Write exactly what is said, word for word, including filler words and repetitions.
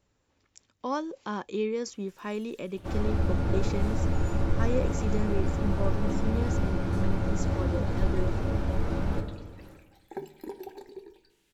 All are areas with highly addictive populations, higher accident rates involving seniors and amenities for the elderly.